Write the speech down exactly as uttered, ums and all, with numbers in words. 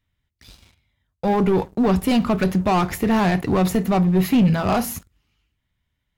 Och då återigen koppla tillbaka till det här att oavsett var vi befinner oss